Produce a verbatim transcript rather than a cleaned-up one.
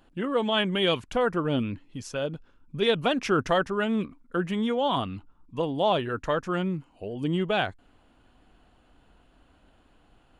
"You remind me of Tartarin," he said. "The adventure Tartarin urging you on, the lawyer Tartarin holding you back."